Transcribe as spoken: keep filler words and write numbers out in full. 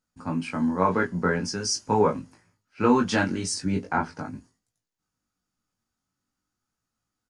comes from Robert Burns's poem, Flow Gently, Sweet Afton.